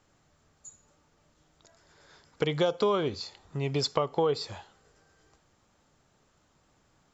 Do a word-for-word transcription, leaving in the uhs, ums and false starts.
приготовить не беспокойся